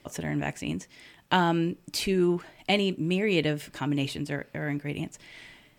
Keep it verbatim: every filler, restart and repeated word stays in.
that are in vaccines, um, to any myriad of combinations or, or ingredients.